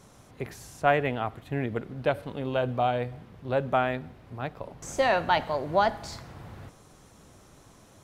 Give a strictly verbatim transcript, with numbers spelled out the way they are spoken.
exciting opportunity, but definitely led by, led by Michael. So, Michael, what